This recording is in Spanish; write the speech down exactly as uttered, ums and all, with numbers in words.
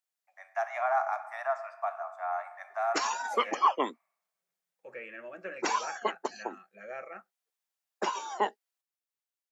intentar llegar a acceder a su espalda, o sea, intentar... Okay. ok, en el momento en el que baja la, la garra,